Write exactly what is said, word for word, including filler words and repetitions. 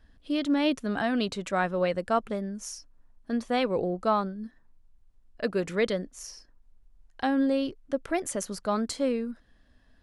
He had made them only to drive away the goblins, and they were all gone. A good riddance. Only the princess was gone too.